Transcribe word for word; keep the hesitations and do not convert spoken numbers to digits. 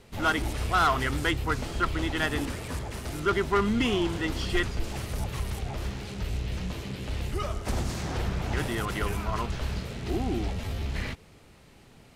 bloody clown. You're made for surfing the internet and looking for memes and shit. You're dealing with your model. Ooh.